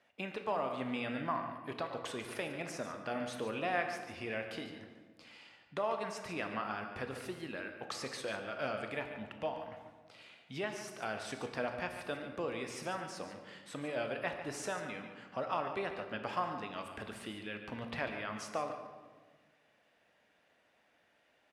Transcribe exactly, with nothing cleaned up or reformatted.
Inte bara av gemene man utan också i fängelserna där de står lägst i hierarkin. Dagens tema är pedofiler och sexuella övergrepp mot barn. Gäst är psykoterapeuten Börje Svensson som i över ett decennium har arbetat med behandling av pedofiler på Norrtäljeanstalten.